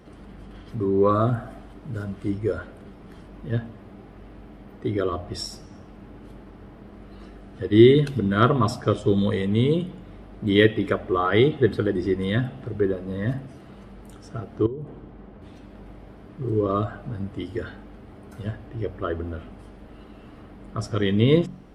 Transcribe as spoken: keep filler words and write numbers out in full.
dua, dan tiga. Ya, tiga lapis. Jadi benar masker Sumo ini dia tiga ply. Kita bisa lihat di sini ya perbedaannya ya. Satu, dua, dan tiga. Ya, tiga ply benar. Masker ini